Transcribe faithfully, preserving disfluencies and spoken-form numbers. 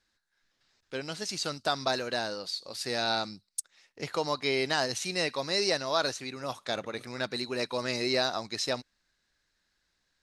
pero no sé si son tan valorados. O sea, es como que nada, el cine de comedia no va a recibir un Oscar, por ejemplo, una película de comedia, aunque sea